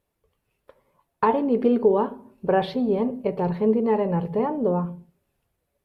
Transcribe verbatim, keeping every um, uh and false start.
Haren ibilgua Brasilen eta Argentinaren artean doa.